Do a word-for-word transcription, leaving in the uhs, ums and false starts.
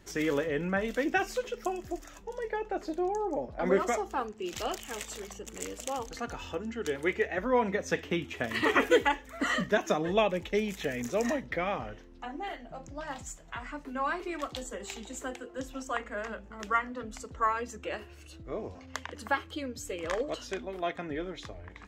seal it in, maybe. That's such a thoughtful. Oh my god, that's adorable. And, and we also got... found the birdhouse recently as well. There's like a hundred in. We get everyone gets a keychain. Yeah. That's a lot of keychains. Oh my god. And then up last, I have no idea what this is. She just said that this was like a, a random surprise gift. Oh. It's vacuum sealed. What's it look like on the other side?